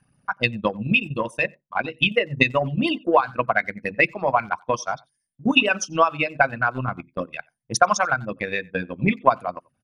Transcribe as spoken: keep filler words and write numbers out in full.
en dos mil doce, ¿vale? Y desde dos mil cuatro, para que entendáis cómo van las cosas, Williams no había encadenado una victoria. Estamos hablando que desde dos mil cuatro a